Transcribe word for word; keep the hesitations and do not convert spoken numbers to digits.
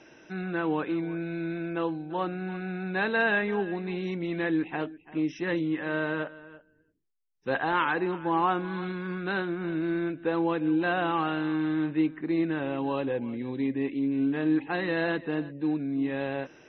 وإن الظن لا يغني من الحق شيئا فأعرض عمن تولى عن ذكرنا ولم يرد إلا الحياة الدنيا